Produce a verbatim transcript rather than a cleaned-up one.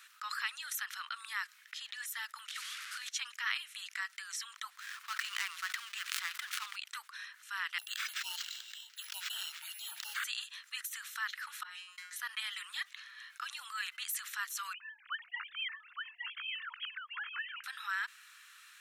Có khá nhiều sản phẩm âm nhạc khi đưa ra công chúng gây tranh cãi vì ca từ dung tục hoặc hình ảnh và thông điệp trái thuần phong mỹ tục và đã bị xử phạt. Nhưng có vẻ với nhiều ca sĩ, việc xử phạt không phải răn đe lớn nhất. Có nhiều người bị xử phạt rồi. Văn hóa